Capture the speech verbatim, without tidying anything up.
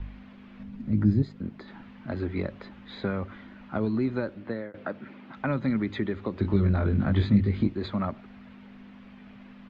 existent as of yet. So I will leave that there. I, I don't think it'll be too difficult to glue a nut in. I just need to heat this one up.